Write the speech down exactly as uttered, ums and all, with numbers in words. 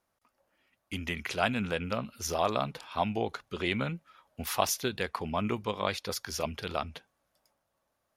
In den kleinen Ländern Saarland, Hamburg, Bremen umfasste der Kommandobereich das gesamte Land.